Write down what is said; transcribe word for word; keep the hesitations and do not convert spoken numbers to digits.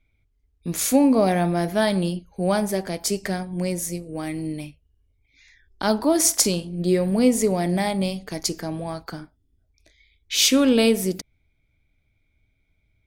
Mfungo wa Ramadhani huanza katika mwezi wa nne. Agosti ndiyo mwezi wa nane katika mwaka. Shule zita